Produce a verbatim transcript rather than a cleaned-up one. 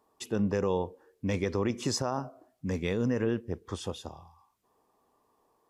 시던 대로 내게 돌이키사 내게 은혜를 베푸소서.